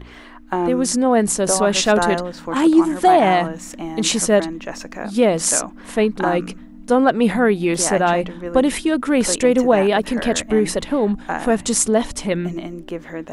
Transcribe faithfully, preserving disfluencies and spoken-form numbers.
Um, there was no answer, so I shouted, "Are you there?" And, and she said, Jessica. "Yes," so, faint-like. Um, "Don't let me hurry you," yeah, said I, I really "but if you agree straight away, I can catch Bruce and, at home, uh, for I've just left him." And, and give her